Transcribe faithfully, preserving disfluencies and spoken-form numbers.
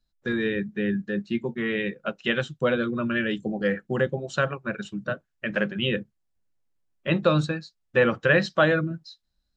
de- de- del chico que adquiere sus poderes de alguna manera y como que descubre cómo usarlos me resulta entretenida. Entonces, de los tres Spider-Mans,